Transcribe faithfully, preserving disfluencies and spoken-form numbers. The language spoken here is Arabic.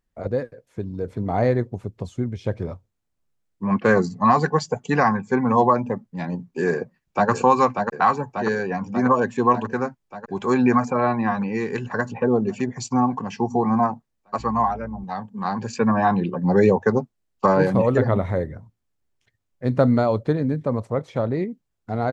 اداء في ال- في المعارك وفي التصوير بالشكل ده. ممتاز. انا عاوزك بس تحكي لي عن الفيلم اللي هو بقى انت يعني آه، بتاع جاد فازر. عاوزك آه، يعني تديني رايك فيه برضو كده، وتقول لي مثلا يعني ايه ايه الحاجات الحلوه اللي فيه، بحيث ان انا ممكن اشوفه، لان انا اسمع ان هو علامه من علامات من علامات السينما يعني الاجنبيه وكده. شوف فيعني هقول احكي لك لي على عنه. حاجه. انت اما قلت لي ان انت ما اتفرجتش عليه، انا